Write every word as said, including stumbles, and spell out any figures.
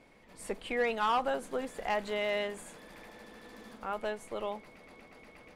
securing all those loose edges, all those little